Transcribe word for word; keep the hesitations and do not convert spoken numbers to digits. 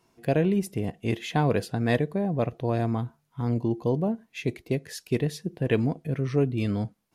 Karalystėje ir Šiaurės Amerikoje vartojama anglų kalba šiek tiek skiriasi tarimu ir žodynu.